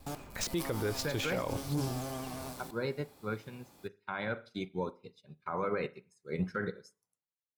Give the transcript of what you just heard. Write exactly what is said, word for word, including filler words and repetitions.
I speak of this to show. Upgraded versions with higher peak voltage and power ratings were introduced.